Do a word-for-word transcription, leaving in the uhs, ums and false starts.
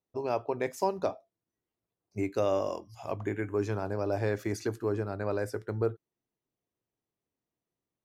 दूँगा आपको नेक्सॉन का एक अपडेटेड वर्जन आने वाला है, फेसलिफ्ट वर्जन आने वाला है सितंबर